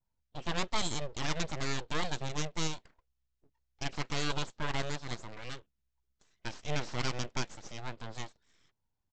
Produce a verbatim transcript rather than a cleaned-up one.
Precisamente, ya lo mencionaba antes, dos mil veinte el sacar dos programas a la semana es inusualmente excesivo, entonces